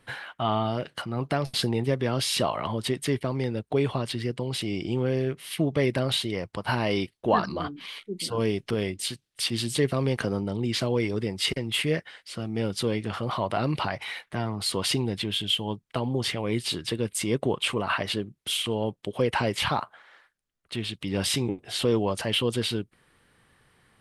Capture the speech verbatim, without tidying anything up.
啊、呃可能当时年纪还比较小，然后这这方面的规划这些东西，因为父辈当时也不太管嘛，嗯，是的，所以对，这其实这方面可能能力稍微有点欠缺，所以没有做一个很好的安排。但所幸的就是说到目前为止，这个结果出来还是说不会太差，就是比较幸，所以我才说这是